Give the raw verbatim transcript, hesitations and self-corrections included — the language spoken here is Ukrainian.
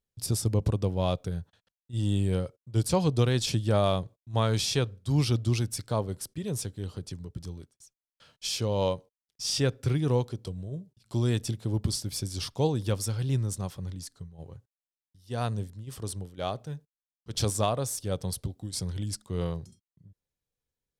себе продавати. І до цього, до речі, я маю ще дуже-дуже цікавий експірієнс, який я хотів би поділитися. Що ще три роки тому, коли я тільки випустився зі школи, я взагалі не знав англійської мови. Я не вмів розмовляти, хоча зараз я там спілкуюся англійською